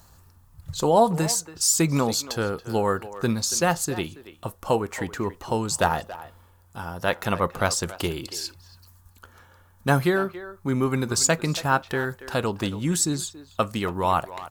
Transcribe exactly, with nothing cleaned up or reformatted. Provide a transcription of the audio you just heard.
So all of this signals to Lorde the necessity of poetry to oppose that, uh, that kind of oppressive gaze. Now here we move into the second chapter titled The Uses of the Erotic.